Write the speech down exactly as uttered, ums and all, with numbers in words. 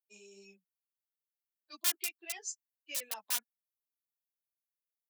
¿Y tú por qué crees que la parte